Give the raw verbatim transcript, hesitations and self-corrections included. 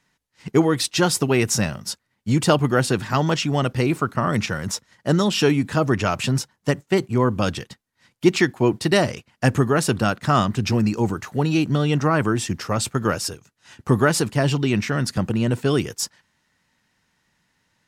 It works just the way it sounds. You tell Progressive how much you want to pay for car insurance, and they'll show you coverage options that fit your budget. Get your quote today at Progressive dot com to join the over twenty-eight million drivers who trust Progressive. Progressive Casualty Insurance Company and Affiliates.